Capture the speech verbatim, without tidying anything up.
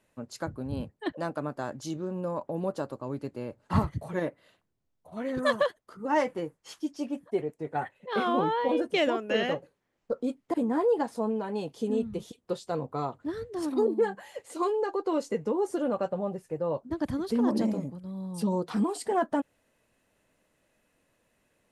近くになんかまた自分のおもちゃとか置いてて、あ、これこれは加えて引きちぎってるっていうか、絵を一本ずつ取ってると、一体何がそんなに気に入ってヒットしたのか、うん、なんだろう、そんなそんなことをしてどうするのかと思うんですけど、なんか楽しくなっちゃったのかな。そう、楽しくなった。